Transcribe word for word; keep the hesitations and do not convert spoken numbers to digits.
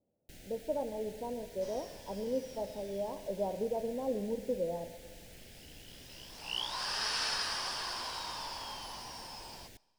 Beste bat nahi izanez gero, administratzailea edo arduraduna limurtu behar.